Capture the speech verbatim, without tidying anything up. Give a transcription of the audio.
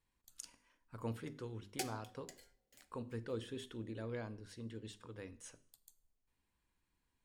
A conflitto ultimato, completò i suoi studi laureandosi in giurisprudenza.